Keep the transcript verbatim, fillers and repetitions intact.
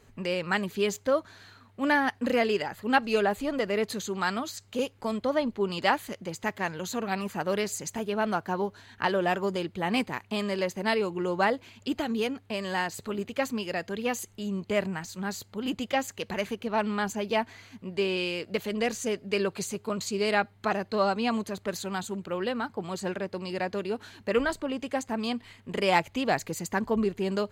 de manifiesto una realidad, una violación de derechos humanos que con toda impunidad, destacan los organizadores, se está llevando a cabo a lo largo del planeta, en el escenario global y también en las políticas migratorias internas, unas políticas que parece que van más allá de defenderse de lo que se considera para todavía muchas personas un problema, como es el reto migratorio, pero unas políticas también reactivas que se están convirtiendo